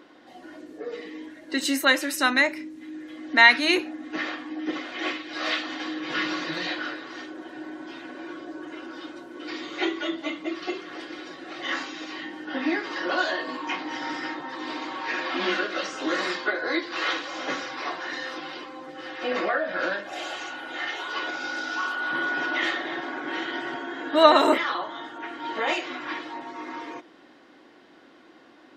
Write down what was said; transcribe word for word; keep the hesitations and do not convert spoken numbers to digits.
Did she slice her stomach? Maggie? You're good. Nervous little bird. They were hurt. Whoa. Now, right?